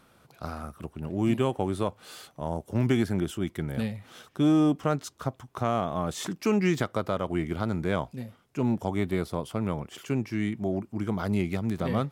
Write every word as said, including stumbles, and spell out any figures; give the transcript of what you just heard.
아 그렇군요. 오히려 거기서 어, 공백이 생길 수 있겠네요. 네. 그 프란츠 카프카 어, 실존주의 작가다라고 얘기를 하는데요. 네. 좀 거기에 대해서 설명을 실존주의 뭐 우리가 많이 얘기합니다만 네.